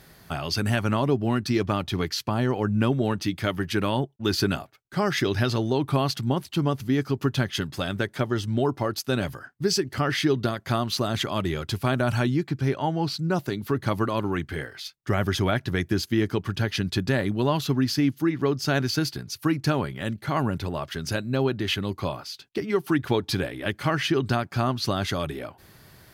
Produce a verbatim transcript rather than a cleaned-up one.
and have an auto warranty about to expire or no warranty coverage at all? Listen up. CarShield has a low-cost month-to-month vehicle protection plan that covers more parts than ever. Visit carshield.com slash audio to find out how you could pay almost nothing for covered auto repairs. Drivers who activate this vehicle protection today will also receive free roadside assistance, free towing, and car rental options at no additional cost. Get your free quote today at carshield.com slash audio.